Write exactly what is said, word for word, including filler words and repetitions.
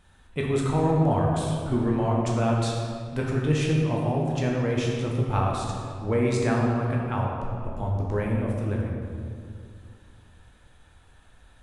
It was Karl Marx who remarked that the tradition of all the generations of the past weighs down like an Alp upon the brain of the living.